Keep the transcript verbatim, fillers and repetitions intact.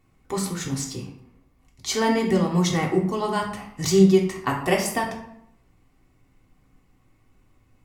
Poslušnosti. Členy bylo možné úkolovat, řídit a trestat